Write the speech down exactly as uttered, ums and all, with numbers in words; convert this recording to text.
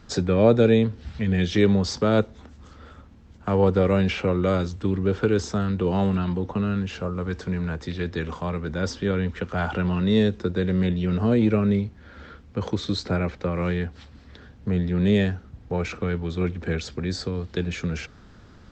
دعا داریم انرژی مثبت هوادارا انشالله از دور بفرستن، دعامونم بکنن، انشالله بتونیم نتیجه دلخواه رو به دست بیاریم که قهرمانیه تا دل میلیون ها ایرانی به خصوص طرفدارای میلیونی باشگاه بزرگ پرسپولیس و دلشونش